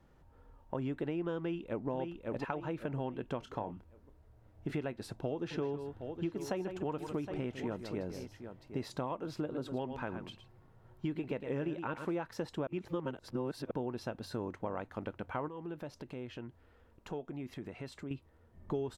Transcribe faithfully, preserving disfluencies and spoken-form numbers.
or you can email me at rob at how dash haunted dot com. If you'd like to support the show, you can sign up to one of three Patreon tiers. They start at as little as one pound. You can get early ad-free access to a minutes notice bonus episode where I conduct a paranormal investigation, talking you through the history, ghosts,